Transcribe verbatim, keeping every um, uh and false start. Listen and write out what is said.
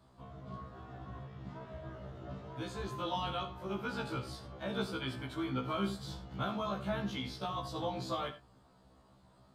This is the lineup for the visitors. Ederson is between the posts. Manuel Akanji starts alongside